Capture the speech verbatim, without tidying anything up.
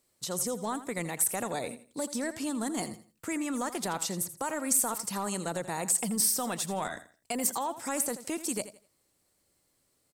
you'll want for your next getaway, like European linen, premium luggage options, buttery soft Italian leather bags, and so much more. And is all priced at fifty to